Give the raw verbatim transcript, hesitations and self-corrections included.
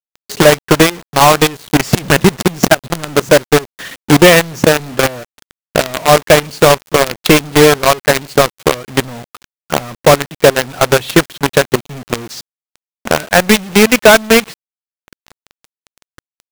like today, nowadays we see many things happening on the surface, events and uh, uh, all kinds of uh, changes, all kinds of uh, you know uh, political and other shifts which are taking place, uh, and we really can't make